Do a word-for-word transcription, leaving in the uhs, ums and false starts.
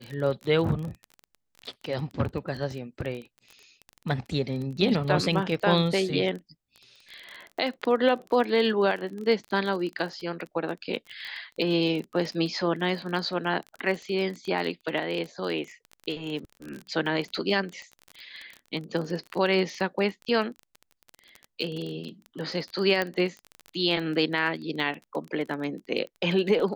Los de uno que quedan por tu casa siempre mantienen lleno. No Están sé en qué bastante consiste. llenos. Es por la, por el lugar donde está en la ubicación. Recuerda que eh, pues mi zona es una zona residencial y fuera de eso es eh, mm, zona de estudiantes. Entonces, por esa cuestión, eh, los estudiantes tienden a llenar completamente el de